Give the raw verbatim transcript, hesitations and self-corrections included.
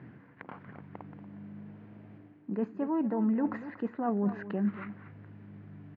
Гостевой дом «Люкс» в Кисловодске.